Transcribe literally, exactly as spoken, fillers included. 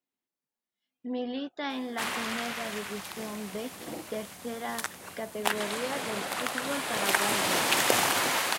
Milita en la Primera División B, tercera categoría del fútbol paraguayo.